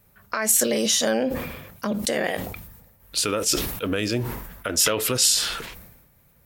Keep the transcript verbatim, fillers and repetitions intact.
isolation, I'll do it. So that's amazing and selfless.